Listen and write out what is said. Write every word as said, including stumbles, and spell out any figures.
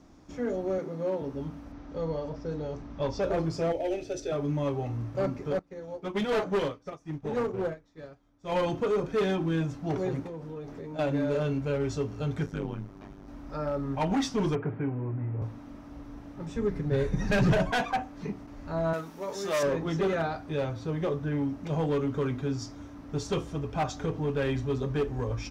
Sure, it'll work with all of them. Oh well, I'll say no. I'll say, I'll say, I want to test it out with my one. Okay, but, okay, well... But we know it works, that's the important thing. We know it works, yeah. So I'll put it up here with Wolflink, Wolflink and, yeah. and various other... and Cthulhu. Um, I wish there was a Cthulhu amiibo. I'm sure we can make it. um, what we so, we so yeah. yeah, so we got to do a whole lot of recording because the stuff for the past couple of days was a bit rushed.